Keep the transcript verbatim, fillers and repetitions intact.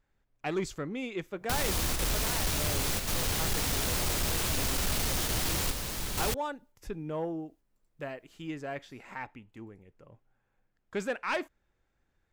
At least for me, if a guy is, if a guy I want to know that he is actually happy doing it though, because then I